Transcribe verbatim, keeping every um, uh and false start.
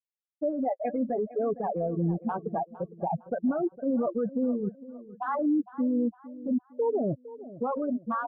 say that everybody feels that way when we talk about success, but mostly what we're doing is trying to consider what would happen